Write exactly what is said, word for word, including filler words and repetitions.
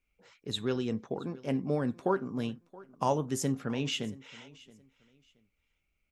is really important. And more importantly, all of this information